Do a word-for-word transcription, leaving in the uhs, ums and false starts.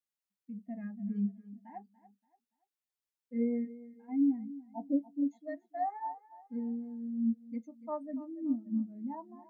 bir taraf değişikler. Ee, aynen. Ateş burçları da e, ya çok fazla bilmiyorum böyle ama